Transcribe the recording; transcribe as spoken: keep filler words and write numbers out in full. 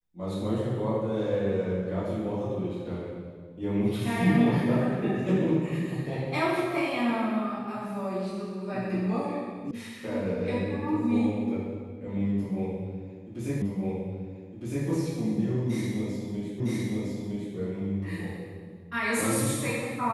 Mas o que mais me importa é Gatos de Borda dois, cara. E é muito bom, cara. É muito bom. É o que tem a, a voz do Wagner Moura? Cara, é Eu não muito vi. bom, tá? É muito bom. Eu pensei que muito bom. Eu pensei que fosse tipo Mil nas nuvens, tipo, Mil nas nuvens, tipo, é muito bom. Ah, eu Eu sou assisti. suspeita em falar.